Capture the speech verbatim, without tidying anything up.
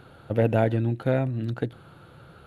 Na verdade, eu nunca, nunca